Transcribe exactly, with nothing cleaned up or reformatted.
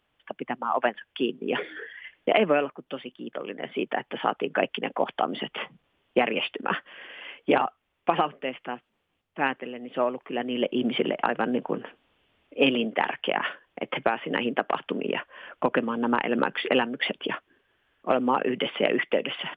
pitämään ovensa kiinni. Ja, ja ei voi olla kuin tosi kiitollinen siitä, että saatiin kaikki ne kohtaamiset järjestymään. Ja palautteesta päätellen, niin se on ollut kyllä niille ihmisille aivan niin kuin elintärkeää, että he pääsivät näihin tapahtumiin ja kokemaan nämä elämykset ja olemaan yhdessä ja yhteydessä